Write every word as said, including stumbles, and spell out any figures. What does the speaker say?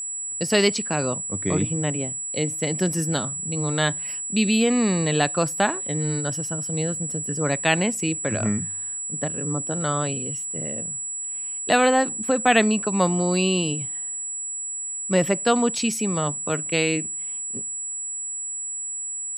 Soy de Chicago, okay. originaria. Este, entonces, no, ninguna. Viví en, en la costa, en los Estados Unidos, entonces huracanes, sí, pero uh-huh. un terremoto no. Y este, la verdad fue para mí como muy... Me afectó muchísimo porque